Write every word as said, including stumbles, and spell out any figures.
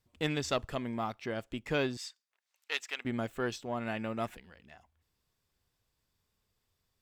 in this upcoming mock draft because it's going to be my first one and I know nothing right now.